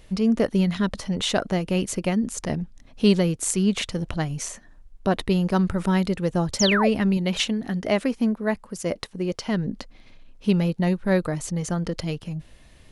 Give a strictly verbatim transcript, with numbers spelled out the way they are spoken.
Finding that the inhabitants shut their gates against him, he laid siege to the place, but being unprovided with artillery, ammunition, and everything requisite for the attempt, he made no progress in his undertaking.